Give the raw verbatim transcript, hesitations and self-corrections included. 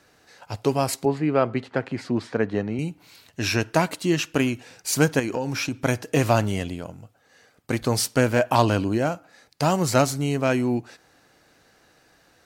A to vás pozývam byť taký sústredený, že taktiež pri svätej omši pred evanjeliom, pri tom speve Aleluja, tam zaznievajú